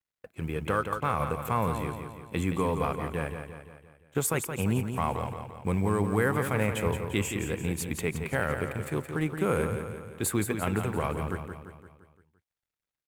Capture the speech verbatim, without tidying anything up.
It can be a dark cloud that follows you as you go about your day. Just like any problem, when we're aware of a financial issue that needs to be taken care of, it can feel pretty good to sweep it under the rug and